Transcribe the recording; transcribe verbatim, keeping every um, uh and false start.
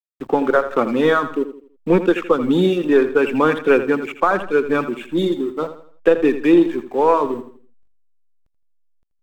de congraçamento, muitas famílias, as mães trazendo, os pais trazendo os filhos, né? Até bebês de colo.